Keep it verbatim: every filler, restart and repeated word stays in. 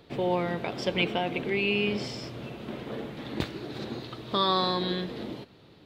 for about seventy-five degrees. Um,